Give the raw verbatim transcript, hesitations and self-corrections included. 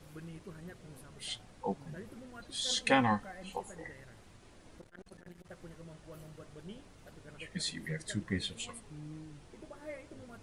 benih itu hanya pengusaha besar. Okay. Dan itu mematikan scanner U K M kita di daerah. Petani-petani kita punya kemampuan membuat benih, tapi karena you can see we have two pieces of software.